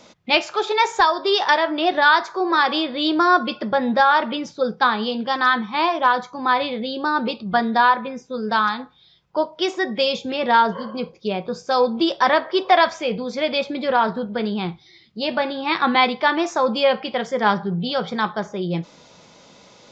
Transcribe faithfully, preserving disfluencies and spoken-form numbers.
Next question है, Saudi अरब ने राजकुमारी रीमा बित बंदार बिन सुल्तान, ये इनका नाम है, राजकुमारी रीमा बित बंदार बिन सुल्तान को किस देश में राजदूत नियुक्त किया है? तो सऊदी अरब की तरफ से दूसरे देश में जो राजदूत बनी है, ये बनी है अमेरिका में, सऊदी अरब की तरफ से राजदूत। बी ऑप्शन आपका सही है।